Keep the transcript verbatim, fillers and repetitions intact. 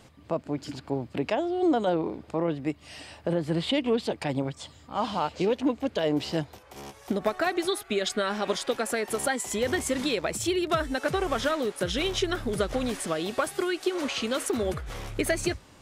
по путинскому приказу на просьбе разрешили устаканивать. Ага. И вот мы пытаемся. Но пока безуспешно. А вот что касается соседа Сергея Васильева, на которого жалуется женщина, узаконить свои постройки мужчина смог. И сосед